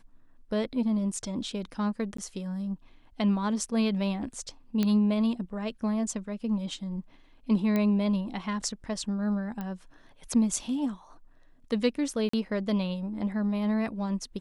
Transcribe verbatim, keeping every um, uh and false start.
But in an instant she had conquered this feeling, and modestly advanced, meeting many a bright glance of recognition, and hearing many a half-suppressed murmur of, "It's Miss Hale." The vicar's lady heard the name, and her manner at once became